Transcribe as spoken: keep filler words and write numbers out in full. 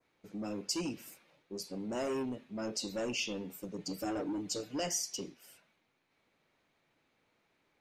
motif was the main motivation for the development of less teeth.